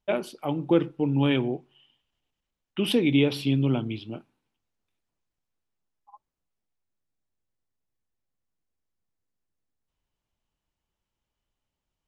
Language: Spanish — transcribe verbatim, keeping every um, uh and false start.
a un cuerpo nuevo, ¿tú seguirías siendo la misma?